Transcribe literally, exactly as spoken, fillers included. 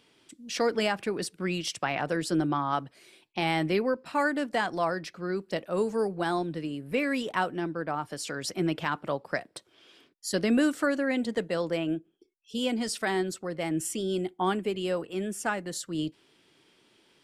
shortly after it was breached by others in the mob. And they were part of that large group that overwhelmed the very outnumbered officers in the Capitol crypt. So they moved further into the building. He and his friends were then seen on video inside the suite.